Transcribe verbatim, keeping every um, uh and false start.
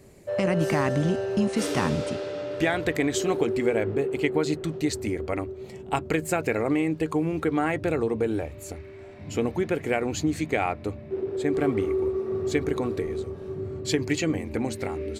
Radicabili infestanti. Piante che nessuno coltiverebbe e che quasi tutti estirpano, apprezzate raramente, comunque mai per la loro bellezza. Sono qui per creare un significato, sempre ambiguo, sempre conteso, semplicemente mostrandosi.